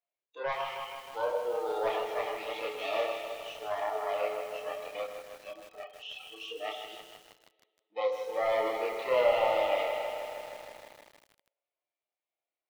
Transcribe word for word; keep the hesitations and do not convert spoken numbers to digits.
راح برضه واحد صاحبي دخل معاه مشروع هو عامل مشروع كمان يعني مش هخش معاه بس بعد كده